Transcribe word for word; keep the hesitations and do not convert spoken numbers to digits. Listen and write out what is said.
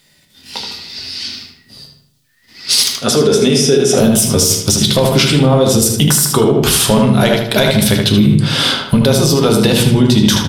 Achso, das nächste ist eins, was, was ich drauf geschrieben habe, das ist Xscope von Icon Factory. Und das ist so das Dev Multitool